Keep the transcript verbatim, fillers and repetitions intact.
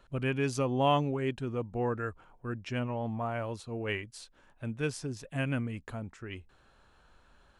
but it is a long way to the border where General Miles awaits, and this is enemy country.